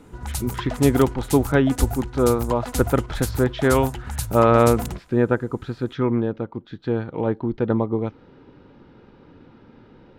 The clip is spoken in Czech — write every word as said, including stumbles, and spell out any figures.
všichni, kdo poslouchají, pokud vás Petr přesvědčil, stejně tak jako přesvědčil mě, tak určitě lajkujte Demagoga.